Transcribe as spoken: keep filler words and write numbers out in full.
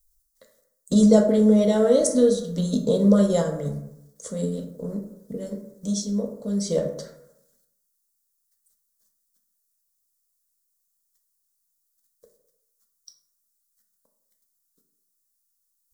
Y la primera vez los vi en Miami. Fue un grandísimo concierto.